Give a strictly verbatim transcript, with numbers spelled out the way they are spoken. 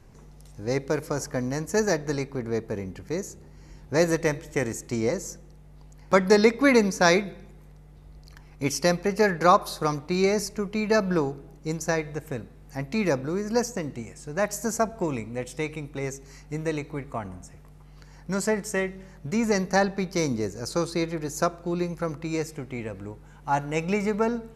Vapor first condenses at the liquid vapor interface, where the temperature is T S, but the liquid inside, its temperature drops from T S to T W inside the film, and T W is less than T S. So, that is the subcooling that is taking place in the liquid condensate. Nusselt said these enthalpy changes associated with subcooling from T S to T W are negligible